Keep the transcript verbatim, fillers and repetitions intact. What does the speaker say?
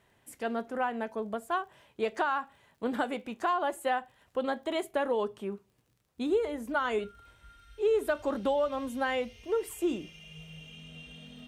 Натуральна ковбаса, яка вона випікалася понад триста років. Її знають і за кордоном знають, ну всі.